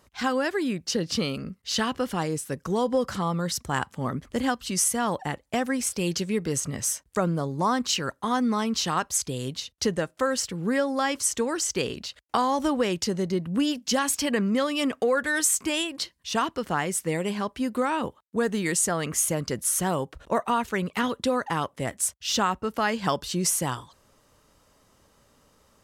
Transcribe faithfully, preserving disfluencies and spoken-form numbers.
However you cha-ching, Shopify is the global commerce platform that helps you sell at every stage of your business. From the launch your online shop stage to the first real-life store stage, all the way to the did we just hit a million orders stage. Shopify's there to help you grow. Whether you're selling scented soap or offering outdoor outfits, Shopify helps you sell.